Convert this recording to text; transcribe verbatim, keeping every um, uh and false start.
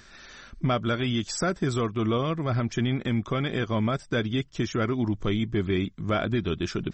مبلغ صد هزار دلار و همچنین امکان اقامت در یک کشور اروپایی به وی وعده داده شده.